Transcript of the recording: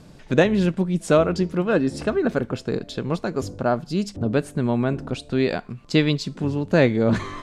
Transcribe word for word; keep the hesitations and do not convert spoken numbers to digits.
Wydaje mi się, że póki co raczej prowadzić. Ciekawe ile fer kosztuje. Czy można go sprawdzić? Na obecny moment kosztuje dziewięć i pół złotego.